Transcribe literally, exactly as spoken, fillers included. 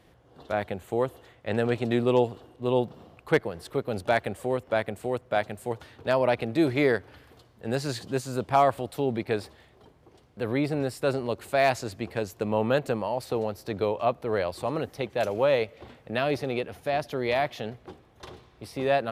back and forth. And then we can do little, little quick ones, quick ones back and forth, back and forth, back and forth. Now what I can do here, and this is, this is a powerful tool because the reason this doesn't look fast is because the momentum also wants to go up the rail. So I'm going to take that away, and now he's going to get a faster reaction. You see that? And